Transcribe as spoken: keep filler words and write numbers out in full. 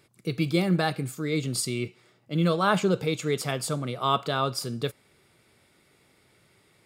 It began back in free agency. And, you know, last year the Patriots had so many opt-outs and different